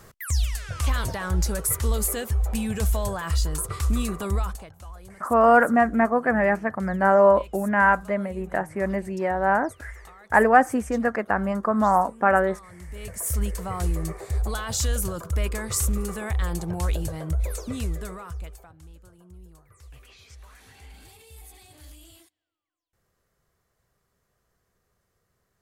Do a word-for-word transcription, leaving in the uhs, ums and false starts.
Countdown to explosive, beautiful lashes. New The Rocket Volume. Mejor, me, me acuerdo que me habías recomendado una app de meditaciones guiadas. Algo así siento que también como para des... Big sleek volume. Lashes look bigger, smoother and more even. New The Rocket from Maybelline, New York.